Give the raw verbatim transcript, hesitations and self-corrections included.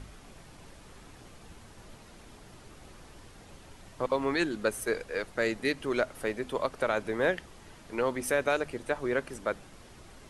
هو ممل بس فايدته، لا فايدته اكتر على الدماغ، ان هو بيساعد عقلك يرتاح ويركز بعد